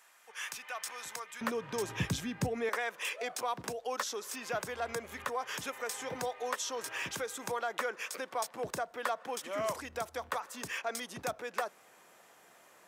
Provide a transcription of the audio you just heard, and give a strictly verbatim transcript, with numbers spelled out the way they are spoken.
Si t'as besoin d'une autre dose, je vis pour mes rêves et pas pour autre chose. Si j'avais la même vie que toi, je ferais sûrement autre chose. Je fais souvent la gueule, ce n'est pas pour taper la poche. Du street after party, à midi taper de la...